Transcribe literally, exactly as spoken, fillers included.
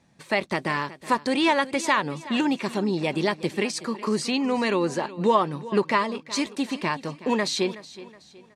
Offerta da Fattoria Latte Sano, l'unica famiglia di latte fresco così numerosa. Buono, locale, certificato. Una scelta.